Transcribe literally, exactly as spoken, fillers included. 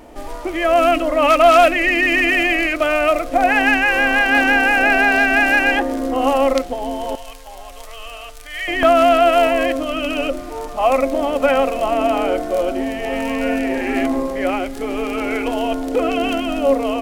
Viendra la liberté, par ton siècle, partant vers l'inconnu, bien que l'on te